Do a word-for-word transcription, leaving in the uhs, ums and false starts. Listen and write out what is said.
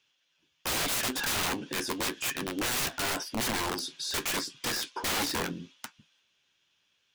Isotown is rich in rare earth minerals such as dysprosium.